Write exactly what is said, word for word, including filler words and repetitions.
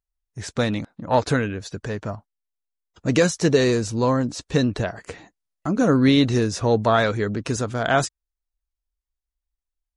explaining alternatives to PayPal. My guest today is Lawrence Pintak. I'm going to read his whole bio here because if I ask